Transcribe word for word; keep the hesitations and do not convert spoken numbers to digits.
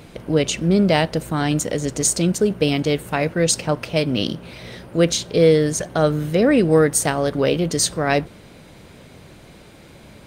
which Mindat defines as a distinctly banded fibrous chalcedony, which is a very word salad way to describe